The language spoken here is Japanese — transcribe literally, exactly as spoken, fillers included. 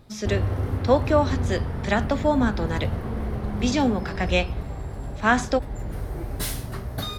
する東京発プラットフォーマーとなるビジョンを掲げ、ファースト